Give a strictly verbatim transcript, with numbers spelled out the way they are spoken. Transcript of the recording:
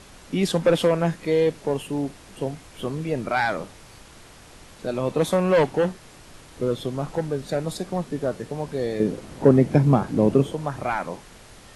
Y son personas que por su son, son bien raros. O sea, los otros son locos, pero son más convencionales, no sé cómo explicarte, es como que conectas más, los otros son más raros.